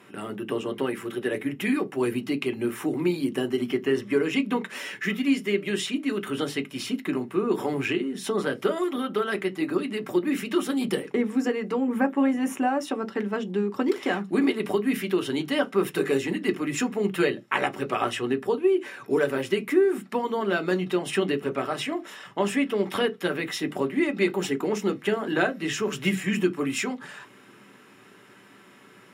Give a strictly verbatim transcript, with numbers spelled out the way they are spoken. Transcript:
Hein, de temps en temps, il faut traiter la culture pour éviter qu'elle ne fourmille d'indélicatesse biologique. Donc, j'utilise des biocides et autres insecticides que l'on peut ranger sans attendre dans la catégorie des produits phytosanitaires. Et vous allez donc vaporiser cela sur votre élevage de chroniques ? Oui, mais les produits phytosanitaires peuvent occasionner des pollutions ponctuelles à la préparation des produits, au lavage des cuves, pendant la manutention des préparations. Ensuite, on traite avec ces produits et bien, conséquence, on obtient là des sources diffuses de pollution